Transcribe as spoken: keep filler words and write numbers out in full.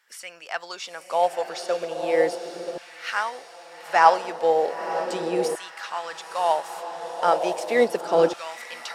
seeing the evolution of golf over so many years, how valuable do you see college golf, um, the experience of college golf,